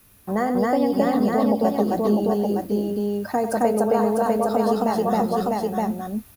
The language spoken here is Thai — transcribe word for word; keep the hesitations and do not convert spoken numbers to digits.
หน้านี้ก็ยังเป็นอย่างนี้ปกติปกติใครจะไปรู้ล่ะจะเป็นจะไปคิดแบบนั้น